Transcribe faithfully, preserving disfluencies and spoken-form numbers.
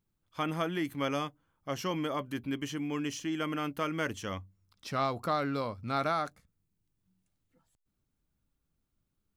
Ħanħallik mela, għax ommi qabditni biex immur nixtrila minn tal-merċa. Ciao Carlo, narak.